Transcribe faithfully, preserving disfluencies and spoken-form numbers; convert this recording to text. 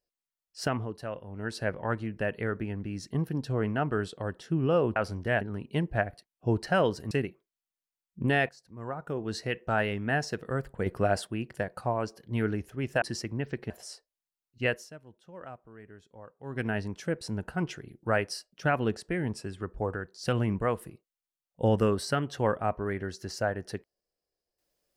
Some hotel owners have argued that Airbnb's inventory numbers are too low to negatively impact hotels in the city. Next, Morocco was hit by a massive earthquake last week that caused nearly three thousand significant deaths. Yet several tour operators are organizing trips in the country, writes Travel Experiences reporter Celine Brophy. Although some tour operators decided to